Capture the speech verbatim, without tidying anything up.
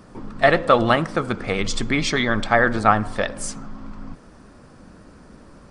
Edit the length of the page to be sure your entire design fits.